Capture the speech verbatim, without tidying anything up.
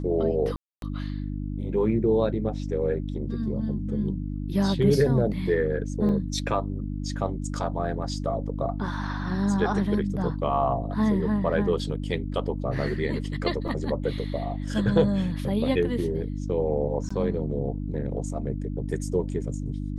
こういろいろありましたよ、駅の時は本当に。いや、終電なんて、そう、痴漢、痴漢捕まえましたとか、連れてくる人とか、そういう酔っ払い同士の喧嘩とか、殴り合いの喧嘩とか始まったりとか、最悪ですね。そう、そういうのもね、収めて、鉄道警察に